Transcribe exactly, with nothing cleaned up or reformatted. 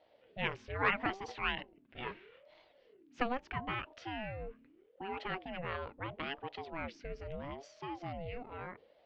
Yes, you're right across the street. Yeah. So let's go back to, we were talking about right back, which is where Susan lives. Susan, you are